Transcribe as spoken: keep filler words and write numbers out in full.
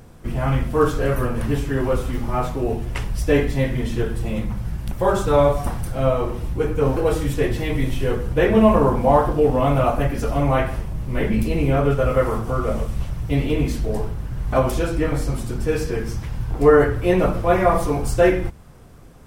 County, first ever in the history of Westview High School state championship team. First off, uh, with the Westview State Championship, they went on a remarkable run that I think is unlike maybe any other that I've ever heard of in any sport. I was just given some statistics where in the playoffs, state